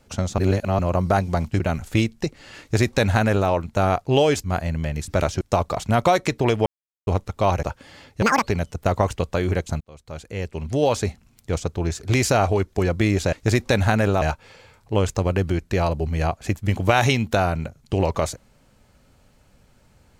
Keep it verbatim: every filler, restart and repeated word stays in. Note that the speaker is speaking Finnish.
Leonardo Bang Bang Tydän fiitti. Ja sitten hänellä on tämä Loist Mä en menisi peräsy takas. Nämä kaikki tuli vuonna kaksituhattakahdeksan. Ja mä odotin, että tämä kaksituhattayhdeksäntoista olisi Eetun vuosi, jossa tulisi lisää huippuja biisejä. Ja sitten hänellä ja loistava debyyttialbumi ja sitten niin kuin vähintään tulokas